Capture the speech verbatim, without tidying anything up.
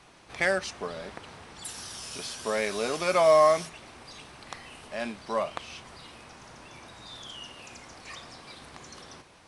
hairspray. Just spray a little bit on and brush.